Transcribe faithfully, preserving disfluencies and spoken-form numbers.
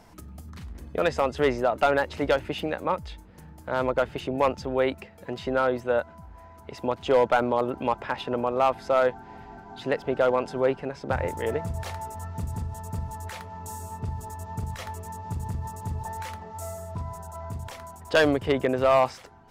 The honest answer is that I don't actually go fishing that much. Um, I go fishing once a week, and she knows that it's my job and my, my passion and my love, so she lets me go once a week, and that's about it really. Jamie McKeegan has asked,